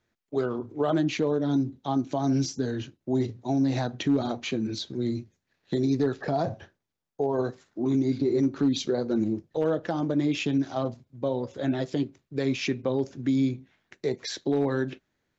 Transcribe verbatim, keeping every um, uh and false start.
we're running short on, on funds. There's, we only have two options. We can either cut or we need to increase revenue, or a combination of both. And I think they should both be explored